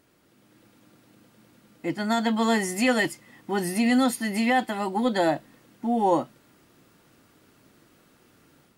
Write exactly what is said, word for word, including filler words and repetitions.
Это надо было сделать вот с девяносто девятого года по